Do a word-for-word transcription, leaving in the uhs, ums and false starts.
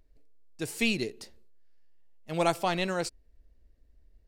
defeat it. And what I find interesting